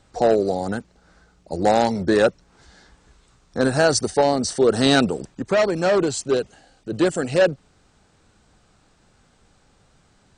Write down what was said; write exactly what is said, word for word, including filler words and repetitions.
pole on it, a long bit, and it has the fawn's foot handle. You probably noticed that the different head